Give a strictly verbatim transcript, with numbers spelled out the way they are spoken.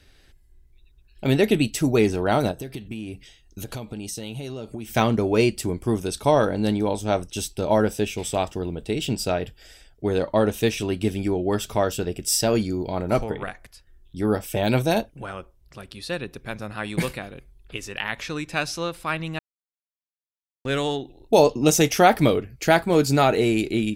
I mean, there could be two ways around that. There could be the company saying, hey, look, we found a way to improve this car. And then you also have just the artificial software limitation side, where they're artificially giving you a worse car so they could sell you on an upgrade. Correct. You're a fan of that? Well, like you said, it depends on how you look at it. Is it actually Tesla finding out little... Well, let's say track mode. Track mode's not a, a